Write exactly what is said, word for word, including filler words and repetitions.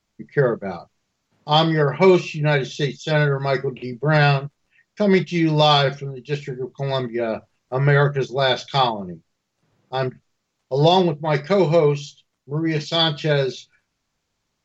you care about. I'm your host, United States Senator Michael D. Brown, coming to you live from the District of Columbia, America's last colony. I'm, along with my co-host, Maria Sanchez,